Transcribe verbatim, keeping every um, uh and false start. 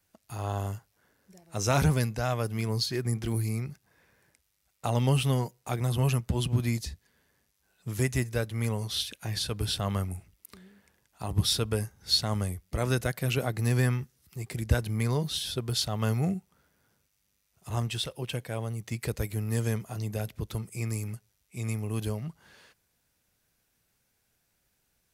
a, a zároveň dávať milosť jedným druhým, ale možno, ak nás môžem pozbudiť, vedieť dať milosť aj sebe samému. Alebo sebe samej. Pravda je taká, že ak neviem niekedy dať milosť sebe samému, a hlavne čo sa očakávaní týka, tak ju neviem ani dať potom iným, iným ľuďom.